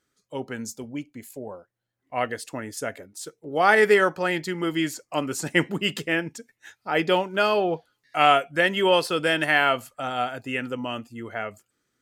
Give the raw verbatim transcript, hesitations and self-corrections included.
opens the week before August twenty-second. So why they are playing two movies on the same weekend, I don't know. Uh, then you also then have, uh, at the end of the month, you have